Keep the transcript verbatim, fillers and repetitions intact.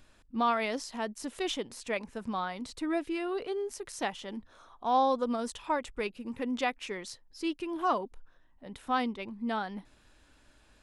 Marius had sufficient strength of mind to review in succession all the most heartbreaking conjectures, seeking hope, and finding none.